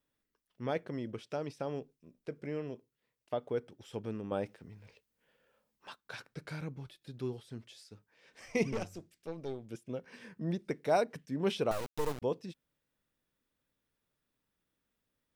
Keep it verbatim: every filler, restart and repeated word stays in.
майка ми и баща ми само, те примерно това, което, особено майка ми, нали? Ма как така работите до осем часа? И аз опитвам да я обясна. Ми така, като имаш работа, работиш.